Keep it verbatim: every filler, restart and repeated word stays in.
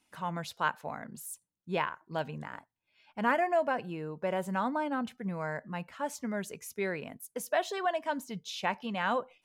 commerce platforms. Yeah, loving that. And I don't know about you, but as an online entrepreneur, my customers' experience, especially when it comes to checking out